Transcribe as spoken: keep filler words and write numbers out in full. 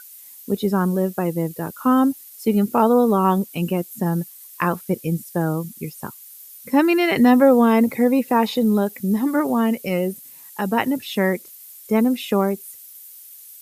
which is on live by viv dot com, so you can follow along and get some outfit inspo yourself. Coming in at number one, curvy fashion look number one is a button-up shirt, denim shorts,